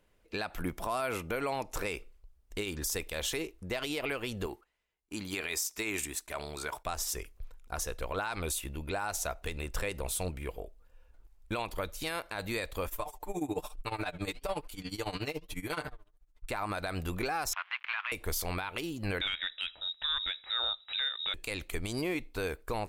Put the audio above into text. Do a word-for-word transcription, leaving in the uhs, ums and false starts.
la plus proche de l'entrée, et il s'est caché derrière le rideau. Il y est resté jusqu'à onze heures passées. À cette heure-là, M. Douglas a pénétré dans son bureau. L'entretien a dû être fort court, en admettant qu'il y en ait eu un, car Mme Douglas a déclaré que son mari ne quelques minutes quand